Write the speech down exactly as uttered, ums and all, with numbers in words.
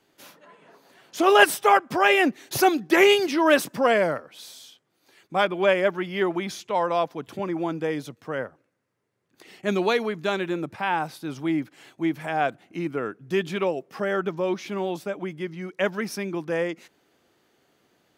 So let's start praying some dangerous prayers. By the way, every year we start off with twenty-one days of prayer. And the way we've done it in the past is we've, we've had either digital prayer devotionals that we give you every single day.